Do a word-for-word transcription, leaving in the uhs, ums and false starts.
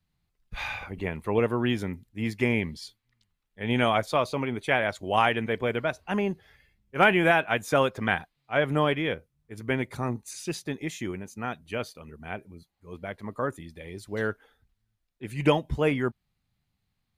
again, for whatever reason, these games, and, you know, I saw somebody in the chat ask, why didn't they play their best? I mean, if I knew that, I'd sell it to Matt. I have no idea. It's been a consistent issue, and it's not just under Matt. It was goes back to McCarthy's days, where if you don't play your